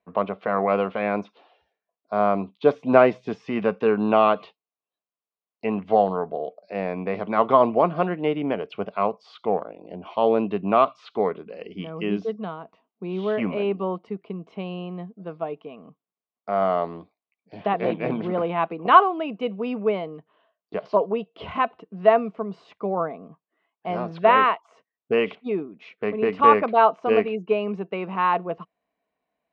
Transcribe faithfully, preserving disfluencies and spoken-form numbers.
a bunch of fair weather fans. Um, just nice to see that they're not invulnerable. And they have now gone one hundred eighty minutes without scoring. And Haaland did not score today. He no, is he did not. We were human. able to contain the Viking. Um, that made and, me and, really happy. Not only did we win, yes. but we kept them from scoring. And yeah, that's, that's big, huge. Big, when you big, talk big, about some big. of these games that they've had with